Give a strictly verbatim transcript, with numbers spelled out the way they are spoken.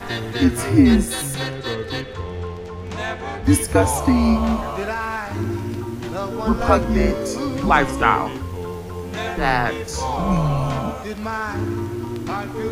It is disgusting, repugnant lifestyle that